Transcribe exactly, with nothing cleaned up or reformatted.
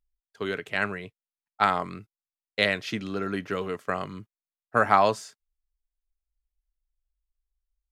Toyota Camry, um, and she literally drove it from her house